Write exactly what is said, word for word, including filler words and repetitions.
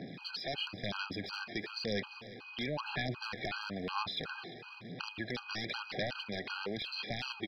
because you don't have that guy on the roster. You're going to make that like, which is fine.